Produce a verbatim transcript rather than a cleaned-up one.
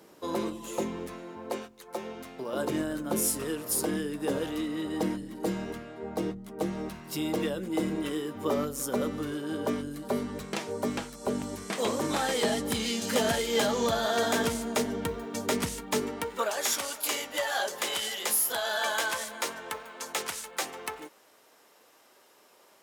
Пламя на сердце горит, тебя мне не позабыть. О, моя дикая лань, прошу тебя, перестань.